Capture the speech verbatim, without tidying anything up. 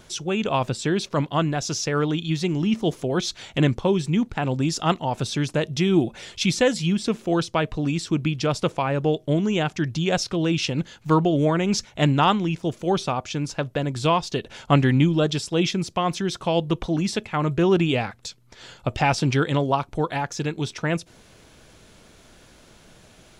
dissuade officers from unnecessarily using lethal force and impose new penalties on officers that do. She says use of force by police would be justifiable only after de-escalation, verbal warnings, and non-lethal force options have been exhausted under new legislation sponsors called the Police Accountability Act. A passenger in a Lockport accident was transported